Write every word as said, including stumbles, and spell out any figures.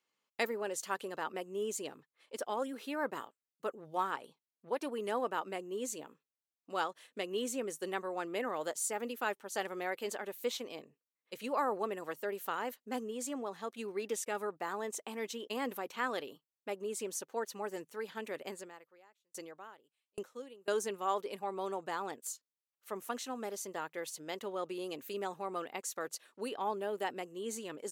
Everyone is talking about magnesium. It's all you hear about. But why? What do we know about magnesium? Well, magnesium is the number one mineral that seventy-five percent of Americans are deficient in. If you are a woman over thirty-five, magnesium will help you rediscover balance, energy, and vitality. Magnesium supports more than three hundred enzymatic reactions in your body, including those involved in hormonal balance. From functional medicine doctors to mental well-being and female hormone experts, we all know that magnesium is